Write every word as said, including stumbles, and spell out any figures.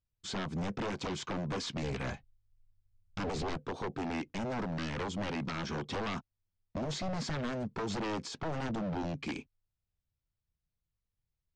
sa v nepriateľskom vesmíre. Aby sme pochopili enormné rozmery vášho tela, musíme sa naň pozrieť z pohľadu bunky.